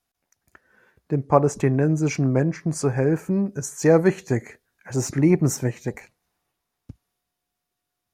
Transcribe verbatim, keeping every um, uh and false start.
Den palästinensischen Menschen zu helfen, ist sehr wichtig, es ist lebenswichtig.